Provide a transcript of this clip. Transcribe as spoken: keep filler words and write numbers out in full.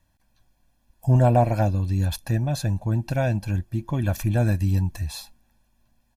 Un alargado diastema se encuentra entre el pico y la fila de dientes.